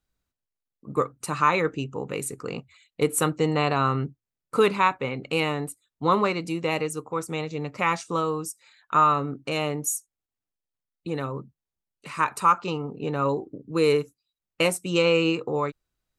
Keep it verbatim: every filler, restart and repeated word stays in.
to hire people, basically. It's something that um, could happen. And one way to do that is, of course, managing the cash flows um, and, you know, ha- talking, you know, with S B A or